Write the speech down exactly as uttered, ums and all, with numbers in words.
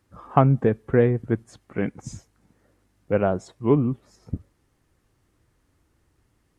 hunt their prey with sprints, whereas wolves